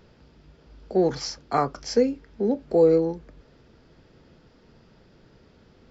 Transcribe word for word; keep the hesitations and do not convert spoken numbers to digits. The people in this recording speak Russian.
курс акций лукойл